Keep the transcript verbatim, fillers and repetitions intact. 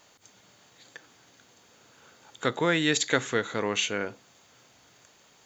какое есть кафе хорошее